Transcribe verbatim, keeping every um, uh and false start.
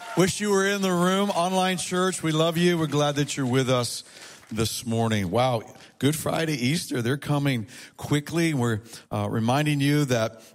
Wish you were in the room. Online church, we love you. We're glad that you're with us this morning. Wow. Good Friday, Easter, they're coming quickly. We're uh, reminding you that